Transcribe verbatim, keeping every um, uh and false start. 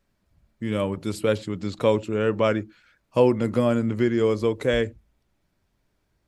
You know, with this, especially with this culture, everybody holding a gun in the video is okay.